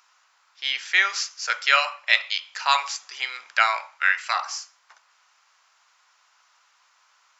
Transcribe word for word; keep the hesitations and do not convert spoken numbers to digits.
He feels secure and it calms him down very fast.